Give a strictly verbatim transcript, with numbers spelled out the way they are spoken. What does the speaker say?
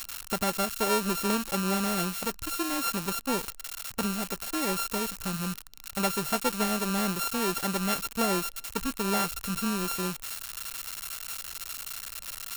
Rebecca, for all his limp and worn eye, had a pretty notion of the sport, but he had the queerest state upon him, and as he hovered round and round the stage under Mac's blows, the people laughed continuously.